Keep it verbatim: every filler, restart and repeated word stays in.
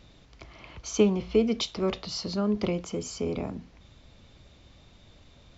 сеня федя четвертый сезон третья серия